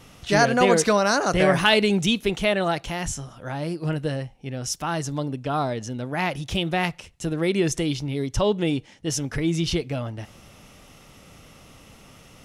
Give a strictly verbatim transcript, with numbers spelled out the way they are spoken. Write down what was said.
You got to know, know what's were, going on out they there. They were hiding deep in Canterlot Castle, right? One of the, you know, spies among the guards. And the rat, he came back to the radio station here. He told me there's some crazy shit going down.